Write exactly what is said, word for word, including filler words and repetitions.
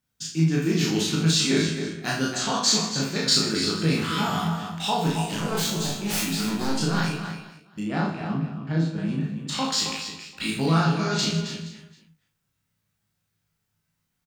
individuals to pursue, and the toxic effects of this have been harm, poverty, and all sorts of issues in the world today. The outcome has been toxic. People are hurting.